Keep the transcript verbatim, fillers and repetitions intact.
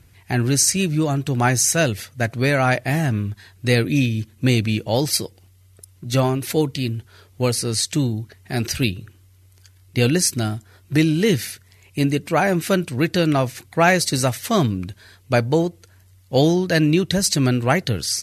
and receive you unto myself, that where I am, there ye may be also. John fourteen, verses two and three. Dear listener, belief in the triumphant return of Christ is affirmed by both Old and New Testament writers.